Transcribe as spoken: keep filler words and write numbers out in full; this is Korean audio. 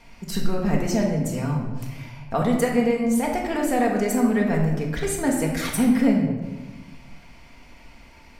주고 받으셨는지요? 어릴 적에는 산타클로스 할아버지의 선물을 받는 게 크리스마스의 가장 큰